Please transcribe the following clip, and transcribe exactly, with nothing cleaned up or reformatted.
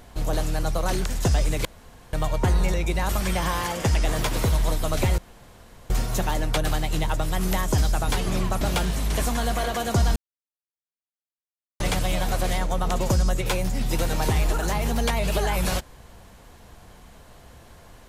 ko lang na natural, tsaka inagay na mautal nila ginapang minahal. Katagalan matutulong ko rin tumagal, tsaka alam ko naman na inaabangan na sana tabangan yung tabangan. Kasong nalaba-laba naman ang nga kaya nakasanayan ko makabuo na madiin. Di ko na malayo na malayo na malayo na malayo na